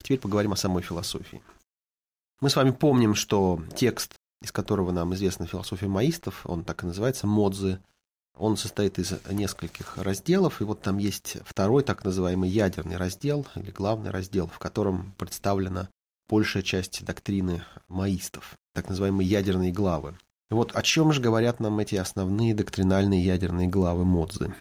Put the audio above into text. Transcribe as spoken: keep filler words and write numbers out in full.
Теперь поговорим о самой философии. Мы с вами помним, что текст, из которого нам известна философия маоистов, он так и называется «Модзи», он состоит из нескольких разделов, и вот там есть второй так называемый ядерный раздел, или главный раздел, в котором представлена большая часть доктрины маоистов, так называемые ядерные главы. И вот о чем же говорят нам эти основные доктринальные ядерные главы Модзи?